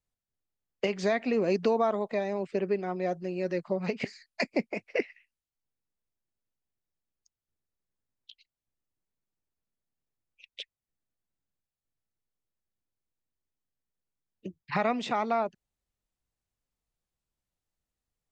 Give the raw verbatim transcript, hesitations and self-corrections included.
Exactly exactly भाई, दो बार होके आया हूँ फिर भी नाम याद नहीं है, देखो भाई। धर्मशाला।